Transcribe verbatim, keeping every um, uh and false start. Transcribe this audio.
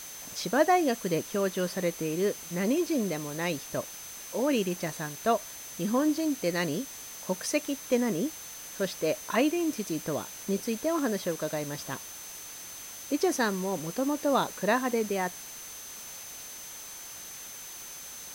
千葉大学で教授をされている何人でもない人、大利理茶さんと日本人って何？国籍って何？そしてアイデンティティとはについてお話を伺いました。理茶さんももともとはクラハで出会って